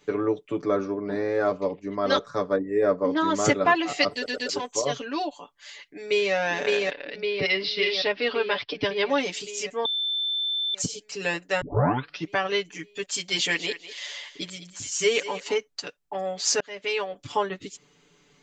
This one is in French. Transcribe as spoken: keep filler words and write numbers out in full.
sentir lourd toute la journée, avoir du mal à Non, travailler, avoir du non, c'est mal à, pas le fait à de, faire de, de des sentir efforts. lourd, mais, euh, mais, euh, mais j'ai- j'avais remarqué dernièrement, effectivement, article d'un qui parlait du petit déjeuner. Il disait, en fait, on se réveille, on prend le petit